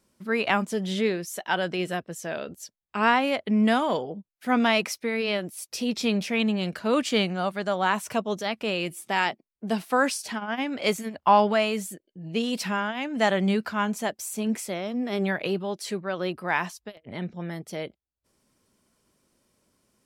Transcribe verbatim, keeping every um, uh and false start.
every ounce of juice out of these episodes. I know from my experience teaching, training, and coaching over the last couple decades that the first time isn't always the time that a new concept sinks in and you're able to really grasp it and implement it.